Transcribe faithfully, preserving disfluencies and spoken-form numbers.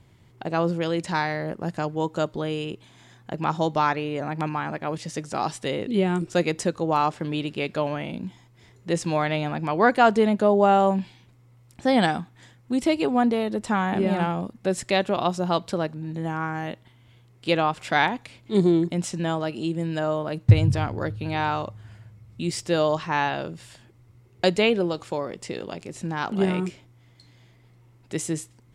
Like, I was really tired. Like, I woke up late. Like, my whole body and, like, my mind, like, I was just exhausted. Yeah. It's like it took a while for me to get going this morning. And, like, my workout didn't go well. So, you know, we take it one day at a time. Yeah. You know, the schedule also helped to, like, not get off track. Mm-hmm. And to know, like, even though, like, things aren't working out, you still have a day to look forward to. Like, it's not, like, yeah. this is...